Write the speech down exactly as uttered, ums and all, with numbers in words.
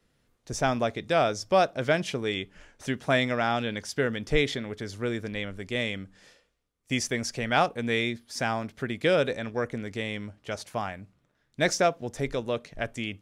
to sound like it does, but eventually, through playing around and experimentation, which is really the name of the game, these things came out and they sound pretty good and work in the game just fine. Next up, we'll take a look at the